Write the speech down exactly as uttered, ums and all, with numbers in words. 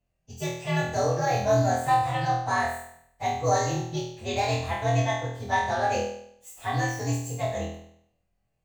Cricket ଖେଳ ଦୌଡ଼ ଏବଂ ଅସାଧାରଣ ପାସ୍ ତାଙ୍କୁ ଅଲିମ୍ପିକ୍ କ୍ରୀଡ଼ାରେ ଭାଗ ନେବାକୁ ଥିବା ଦଳରେ ସ୍ଥାନ ସୁନିଶ୍ଚିତ କରିଥାଏ।